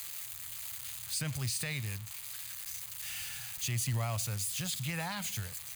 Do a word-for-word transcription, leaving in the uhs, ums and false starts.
Simply stated, J C Ryle says, just get after it.